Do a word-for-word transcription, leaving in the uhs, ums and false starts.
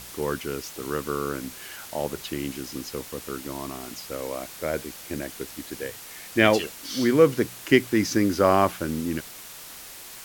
gorgeous, the river and all the changes and so forth are going on. So uh, glad to connect with you today. Now, we love to kick these things off and, you know,